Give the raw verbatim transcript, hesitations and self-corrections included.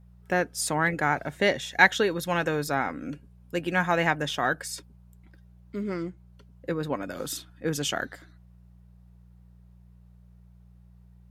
that Soren got a fish. Actually, it was one of those, um, like, you know how they have the sharks? Mm-hmm. It was one of those. It was a shark.